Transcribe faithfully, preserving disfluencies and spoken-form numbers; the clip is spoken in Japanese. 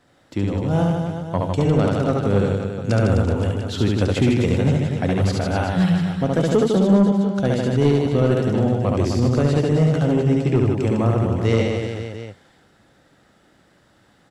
っていうのが、保険料が高くなるなどね、そういった注意点がね、ありますから、また一つの会社で断られても、まあ、別の会社でね、加入できる保険もあるので、